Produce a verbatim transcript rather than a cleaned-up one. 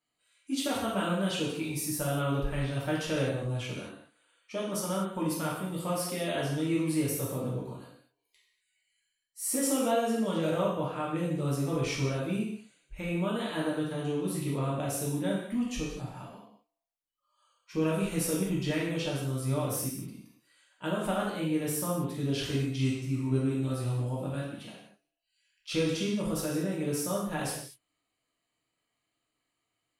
هیچ وقت هم معلوم نشد که این سیصد و نود و پنج نفر چرا اعدام نشدن. شاید مثلا پلیس مخفی می‌خواست که از اینا یه روزی استفاده بکنه. سه سال بعد از این ماجرا با حمله نازی‌ها به شوروی، پیمان عدم تجاوزی که با هم بسته بودن دود شد و هوا. شوروی حسابی تو جنگش از نازی‌ها آسیب می‌دید. الان فقط انگلستان بود که داشت خیلی جدی روبروی نازی‌ها مقاومت می‌کرد. چرچیل نخست وزیر انگلستان تصمیم